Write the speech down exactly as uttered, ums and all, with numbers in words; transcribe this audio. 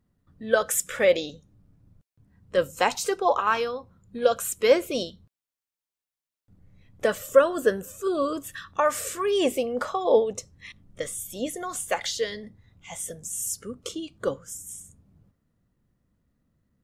looks pretty. The vegetable aisle looks busy. The frozen foods are freezing cold. The seasonal section has some spooky ghosts.